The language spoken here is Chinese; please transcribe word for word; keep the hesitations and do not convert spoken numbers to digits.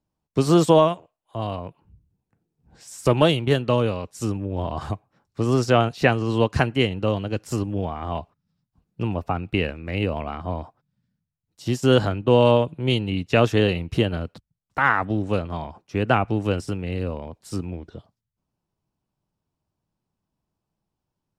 不是说呃什么影片都有字幕哦，不是像像是说看电影都有那个字幕啊哦，那么方便，没有啦哦。其实很多命理教学的影片呢，大部分哦，绝大部分是没有字幕的。